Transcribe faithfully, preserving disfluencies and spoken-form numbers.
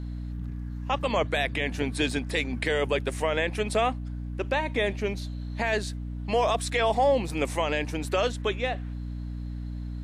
How come our back entrance isn't taken care of like the front entrance, huh? The back entrance has more upscale homes than the front entrance does, but yet